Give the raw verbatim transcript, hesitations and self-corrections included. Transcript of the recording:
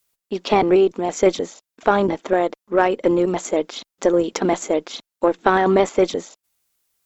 You can read messages, find a thread, write a new message, delete a message, or file messages.